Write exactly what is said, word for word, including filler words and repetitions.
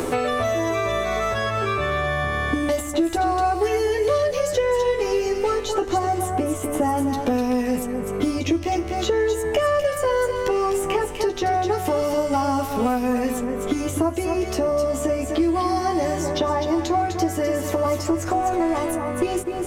Mister Darwin on his journey watched the plants, beasts and birds. He drew pictures, gathered samples, kept a journal full of words. He saw beetles, iguanas, giant tortoises, lights, cormorants.